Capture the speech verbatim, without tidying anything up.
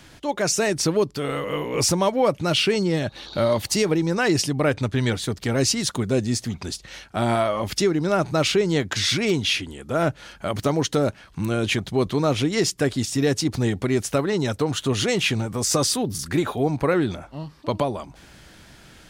Что касается вот э, самого отношения э, в те времена, если брать, например, все-таки российскую, да, действительность, э, в те времена отношения к женщине, да, э, потому что, значит, вот у нас же есть такие стереотипные представления о том, что женщина — это сосуд с грехом, правильно, пополам.